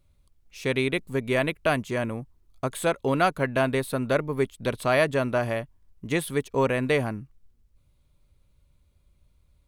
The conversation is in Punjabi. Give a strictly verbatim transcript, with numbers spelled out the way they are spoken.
ਸਰੀਰਕ ਵਿਗਿਆਨਕ ਢਾਂਚਿਆਂ ਨੂੰ ਅਕਸਰ ਉਨ੍ਹਾਂ ਖੱਡਾਂ ਦੇ ਸੰਦਰਭ ਵਿੱਚ ਦਰਸਾਇਆ ਜਾਂਦਾ ਹੈ ਜਿਸ ਵਿੱਚ ਉਹ ਰਹਿੰਦੇ ਹਨ।